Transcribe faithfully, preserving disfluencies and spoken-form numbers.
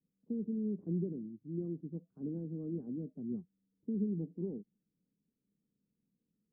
통신 단절은 분명 지속 가능한 상황이 아니었다며 통신 복구로